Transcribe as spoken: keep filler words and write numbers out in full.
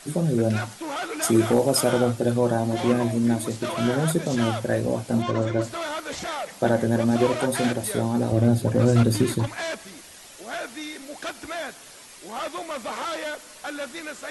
Bueno, y bueno, si puedo pasar dos tres horas metido en el gimnasio escuchando música, me distraigo bastante, la verdad, para tener mayor concentración a la hora de hacer los ejercicios.